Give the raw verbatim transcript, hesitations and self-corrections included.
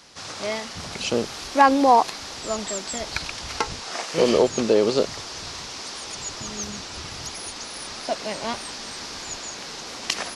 Yeah. Shame. Rang what? Wrong to tits. On the open day, was it? Mm. Something like that.